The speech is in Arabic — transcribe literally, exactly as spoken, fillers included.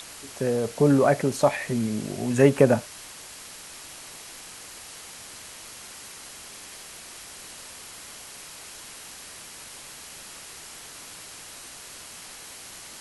آه، كله اكل صحي وزي كده.